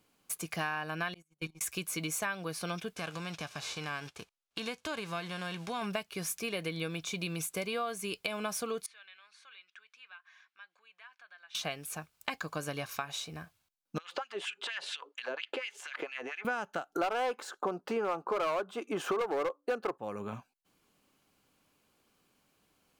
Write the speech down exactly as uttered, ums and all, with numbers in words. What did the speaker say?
l'analisi degli schizzi di sangue sono tutti argomenti affascinanti. I lettori vogliono il buon vecchio stile degli omicidi misteriosi e una soluzione non solo intuitiva, ma guidata dalla scienza. Ecco cosa li affascina. Nonostante il successo e la ricchezza che ne è derivata, la Rex continua ancora oggi il suo lavoro di antropologa.